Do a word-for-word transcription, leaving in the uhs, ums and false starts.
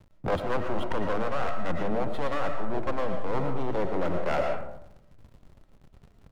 Nos non condonerà da denunciarà publicamente ogni irregularità.